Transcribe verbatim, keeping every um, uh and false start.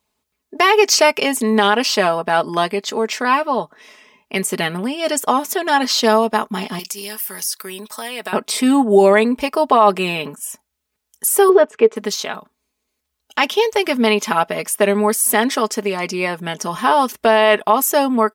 Baggage Check is not a show about luggage or travel. Incidentally, it is also not a show about my idea for a screenplay about two warring pickleball gangs. So let's get to the show. I can't think of many topics that are more central to the idea of mental health, but also more